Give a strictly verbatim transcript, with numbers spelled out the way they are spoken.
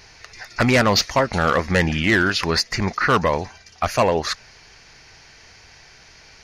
Amiano's partner of many years was Tim Kerbo, a fellow